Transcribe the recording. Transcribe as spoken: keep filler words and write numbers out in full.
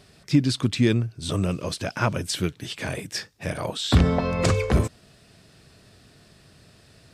diskutieren, sondern aus der Arbeitswirklichkeit heraus.